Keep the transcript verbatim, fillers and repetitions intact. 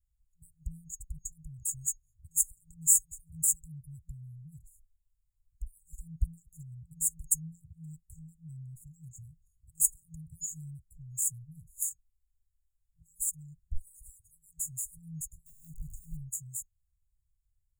advanced protuberances is found in Central and Southern Greek bas-relief. Python Pinnaculum exhibits a magma Canadian morphology that is found in Icelandic colossal reefs. Lastly, Python lenses forms Canadian protuberances